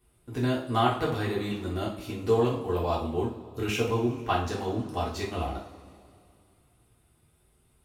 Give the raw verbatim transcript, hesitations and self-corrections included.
ഇതിന് നാട്ടഭൈരവിയിൽ നിന്ന് ഹിന്ദോളം ഉളവാകുമ്പോൾ ഋഷഭവും പഞ്ചമവും വർജ്യങ്ങളാണ്.